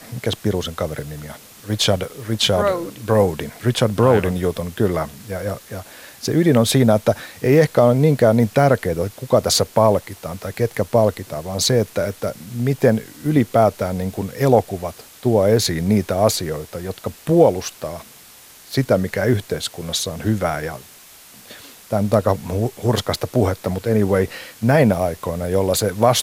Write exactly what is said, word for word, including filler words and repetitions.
mikäs piruisen kaverin nimi on? Richard, Richard Broad. Brodin. Richard Brodin jutun, kyllä. Ja, ja, ja se ydin on siinä, että ei ehkä ole niinkään niin tärkeää, että kuka tässä palkitaan tai ketkä palkitaan, vaan se, että, että miten ylipäätään niin kuin elokuvat tuo esiin niitä asioita, jotka puolustaa sitä, mikä yhteiskunnassa on hyvää. Ja tämä on aika hurskasta puhetta, mutta anyway, näinä aikoina, jolla se